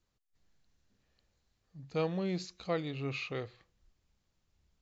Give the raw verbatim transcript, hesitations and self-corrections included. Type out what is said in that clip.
да мы искали же шеф